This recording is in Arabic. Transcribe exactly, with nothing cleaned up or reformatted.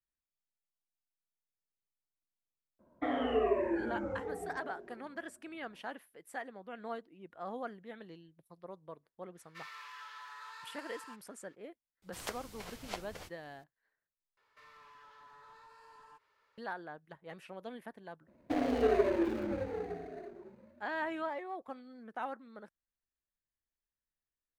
لا احمد السقا بقى كان هو مدرس كيمياء، مش عارف اتسأل موضوع ان هو يبقى هو اللي بيعمل المخدرات برضه، هو اللي بيصنعها. مش فاكر اسم المسلسل ايه، بس برضه بريكنج باد. الا اللي قبلها يعني، مش رمضان اللي فات، اللي قبله. ايوه ايوه، وكان متعور من مناخيره.